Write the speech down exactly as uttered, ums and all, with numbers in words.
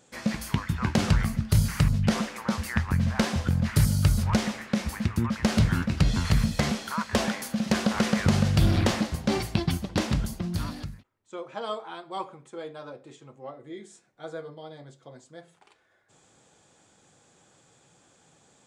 So hello and welcome to another edition of White Reviews. As ever, my name is Colin Smith.